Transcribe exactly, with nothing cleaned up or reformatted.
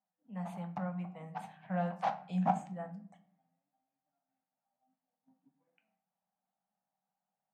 Nació en Providence, Rhode Island.